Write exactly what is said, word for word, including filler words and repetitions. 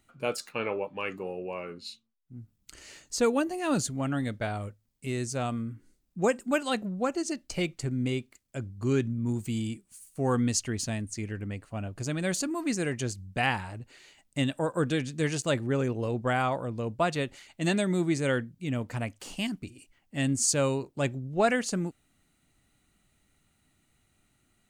that's kind of what my goal was. So one thing I was wondering about is um, what what like what does it take to make a good movie for Mystery Science Theater to make fun of? Because I mean, there's some movies that are just bad, and or or they're, they're just like really lowbrow or low budget, and then there are movies that are, you know, kind of campy. And so, like, what are some